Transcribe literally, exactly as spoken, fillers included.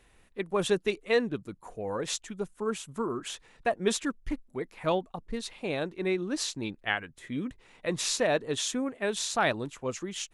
It was at the end of the chorus to the first verse that Mister Pickwick held up his hand in a listening attitude and said as soon as silence was restored,